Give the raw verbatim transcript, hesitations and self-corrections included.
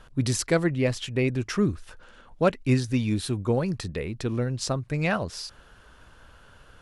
We discovered yesterday the truth. What is the use of going today to learn something else?